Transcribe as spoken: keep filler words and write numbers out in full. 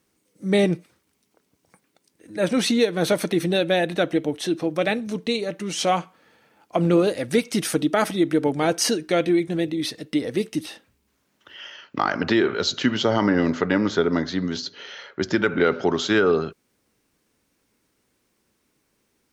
Men lad os nu sige, at man så får defineret, hvad er det, der bliver brugt tid på. Hvordan vurderer du så, om noget er vigtigt? Fordi bare fordi det bliver brugt meget tid, gør det jo ikke nødvendigvis, at det er vigtigt. Nej, men det, altså typisk så har man jo en fornemmelse af det, man kan sige, hvis, hvis det, der bliver produceret,